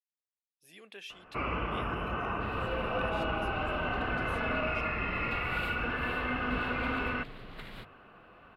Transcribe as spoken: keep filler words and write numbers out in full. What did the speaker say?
Sie unterschied mehrere Arten von